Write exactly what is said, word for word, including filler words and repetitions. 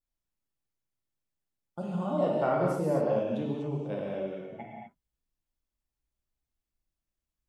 अरे हाँ यार, कागज से याद आया मुझे, वो जो